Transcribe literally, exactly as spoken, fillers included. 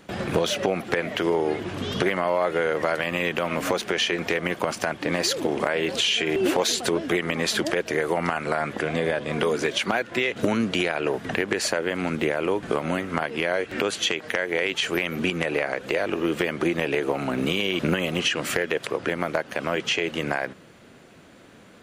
Vă spun pentru prima oară va veni domnul fost președinte Emil Constantinescu aici și fostul prim-ministru Petre Roman la întâlnirea din douăzeci martie. Un dialog. Trebuie să avem un dialog români, maghiari, toți cei care aici vrem binele Ardealului, vrem binele României. Nu e niciun fel de problemă dacă noi cei din Ardeal